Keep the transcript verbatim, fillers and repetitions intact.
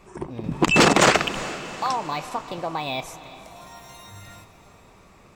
Mm. Oh my fucking got my ass.